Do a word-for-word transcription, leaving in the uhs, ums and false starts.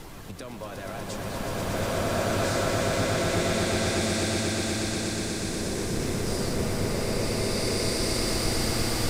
You're done by their actions.